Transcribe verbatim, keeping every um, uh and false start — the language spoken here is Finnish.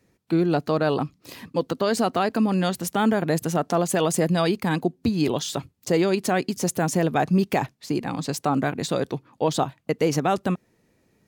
Kyllä, todella. Mutta toisaalta aika moni noista standardeista saattaa olla sellaisia, että ne on ikään kuin piilossa. Se ei ole itse, itsestään selvää, että mikä siinä on se standardisoitu osa. Että ei se välttämättä